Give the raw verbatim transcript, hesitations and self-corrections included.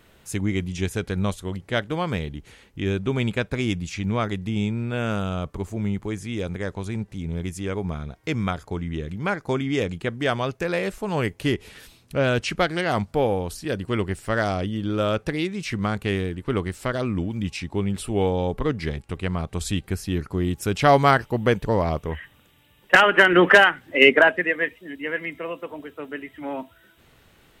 seguire D J set il nostro Riccardo Mameli. eh, domenica tredici Noir e Dean, uh, Profumi di Poesia, Andrea Cosentino, Eresia Romana e Marco Olivieri. Marco Olivieri che abbiamo al telefono e che uh, ci parlerà un po' sia di quello che farà il tredici ma anche di quello che farà l'undici con il suo progetto chiamato Sick Circuits. Ciao Marco, ben trovato. Ciao Gianluca e grazie di, aver, di avermi introdotto con questo bellissimo